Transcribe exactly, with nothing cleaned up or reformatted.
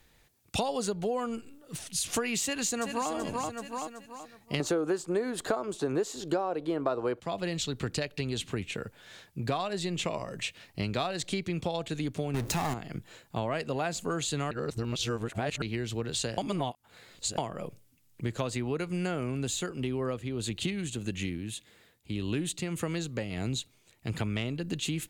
Paul was a born free citizen of Rome. And so this news comes, and this is God, again, by the way, providentially protecting his preacher. God is in charge, and God is keeping Paul to the appointed time. All right, the last verse in our earth, here's what it says. Tomorrow, because he would have known the certainty whereof he was accused of the Jews, he loosed him from his bands and commanded the chief